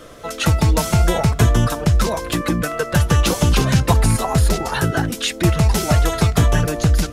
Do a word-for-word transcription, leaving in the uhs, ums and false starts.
Çok laf bok dedim kanım çok çünkü bende deste çok çok. Bak sağa sola hele hiçbir kolay yok takıl vereceksin